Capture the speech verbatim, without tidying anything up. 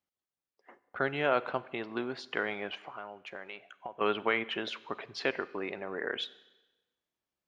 Pernia accompanied Louis during his final journey, although his wages were considerably in arrears.